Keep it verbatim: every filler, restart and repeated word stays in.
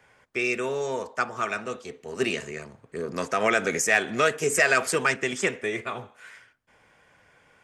pero estamos hablando que podrías, digamos. Eh, No estamos hablando que sea, no es que sea la opción más inteligente, digamos.